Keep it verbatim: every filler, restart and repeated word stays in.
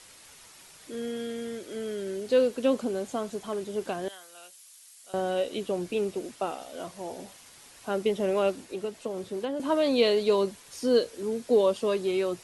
嗯嗯，这个就可能像是他们就是感染了呃一种病毒吧，然后他们变成另外一个种群，但是他们也有自如果说也有